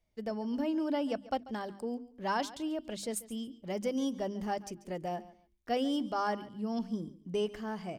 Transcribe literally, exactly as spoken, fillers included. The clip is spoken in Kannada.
ಸಾವಿರದ ಒಂಬೈನೂರ ಎಪ್ಪತ್ತ್ನಾಲ್ಕು ರಾಷ್ಟ್ರೀಯ ಪ್ರಶಸ್ತಿ ರಜನೀಗಂಧ ಚಿತ್ರದ ಕಯಿ ಬಾರ್ ಯೂಂ ಹೀ ದೇಖಾ ಹೈ